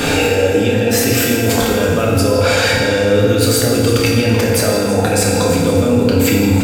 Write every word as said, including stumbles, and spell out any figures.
Jeden z tych filmów, które bardzo zostały dotknięte całym okresem covidowym, bo ten film